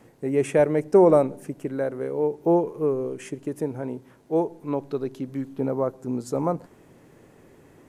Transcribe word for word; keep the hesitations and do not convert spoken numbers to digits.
yeşermekte olan fikirler ve o, o şirketin hani o noktadaki büyüklüğüne baktığımız zaman